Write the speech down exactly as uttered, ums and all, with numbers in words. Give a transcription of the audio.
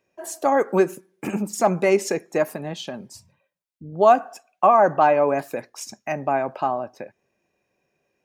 Let's start with some basic definitions. What are bioethics and biopolitics?